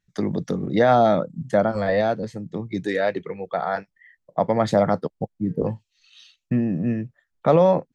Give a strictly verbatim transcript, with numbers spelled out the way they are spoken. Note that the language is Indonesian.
Betul betul. Ya jarang lah ya tersentuh gitu ya di permukaan apa masyarakat umum gitu. Hmm, hmm. Kalau